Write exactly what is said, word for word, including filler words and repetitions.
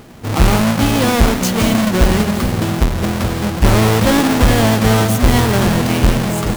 On the old tin roof, golden weather's melodies